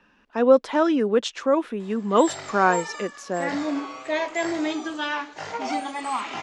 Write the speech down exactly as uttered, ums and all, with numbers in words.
I will tell you which trophy you most prize, it said.